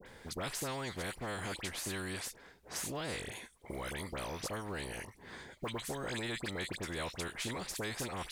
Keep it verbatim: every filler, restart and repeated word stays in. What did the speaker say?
The best-selling vampire hunter series, Slay. Wedding bells are ringing. But before Anita can make it to the altar, she must face an obstacle.